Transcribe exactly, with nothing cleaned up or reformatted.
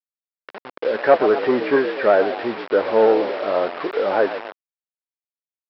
a couple of teachers try to teach the whole uh, high